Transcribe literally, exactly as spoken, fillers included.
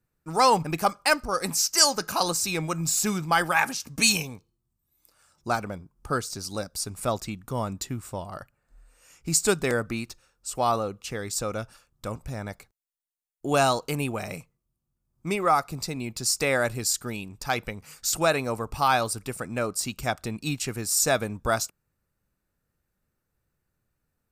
Rome and become emperor, and still the Colosseum wouldn't soothe my ravished being. Latimer pursed his lips and felt he'd gone too far. He stood there a beat, swallowed cherry soda. Don't panic. Well, anyway. Miraak continued to stare at his screen, typing, sweating over piles of different notes he kept in each of his seven breast